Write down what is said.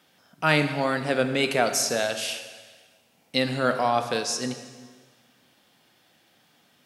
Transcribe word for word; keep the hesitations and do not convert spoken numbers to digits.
Einhorn have a makeout sesh in her office, and